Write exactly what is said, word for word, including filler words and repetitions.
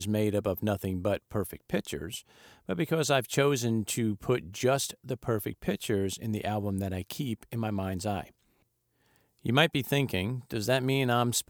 is made up of nothing but perfect pictures, but because I've chosen to put just the perfect pictures in the album that I keep in my mind's eye. You might be thinking, does that mean I'm